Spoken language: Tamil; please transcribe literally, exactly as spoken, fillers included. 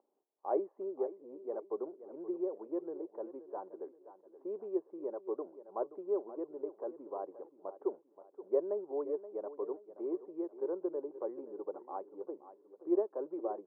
ஐ சி எஸ் இ எனப்படும் இந்திய உயர்நிலை கல்வி சான்றிதழ், சி பி எஸ் இ எனப்படும் மத்திய உயர்நிலை கல்வி வாரியம் மற்றும் என் ஐ ஓ எஸ் எனப்படும் தேசிய திறந்தநிலை பள்ளி நிறுவனம் ஆகியவை பிற கல்வி வாரியம்.